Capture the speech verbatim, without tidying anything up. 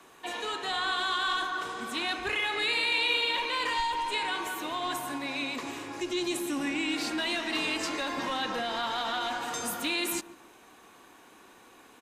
Туда, где прямые характером сосны, где неслышная в речках вода.